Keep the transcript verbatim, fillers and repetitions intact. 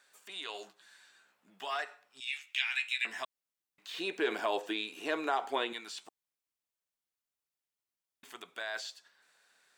field, but you've got to get him healthy, keep him healthy. Him not playing in the spring for the best.